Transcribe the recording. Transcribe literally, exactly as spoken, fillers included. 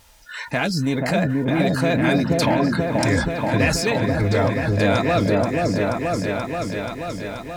Hey, I just need a cut. I need a cut. I need to talk. Yeah. That's it. Yeah, I loved it. I loved it. I loved it. I loved it. I loved it.